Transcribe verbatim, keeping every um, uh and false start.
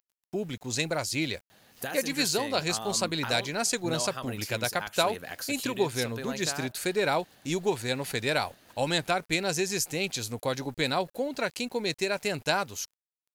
públicos em Brasília e a divisão da responsabilidade na segurança pública da capital entre o governo do Distrito Federal e o governo federal. Aumentar penas existentes no Código Penal contra quem cometer atentados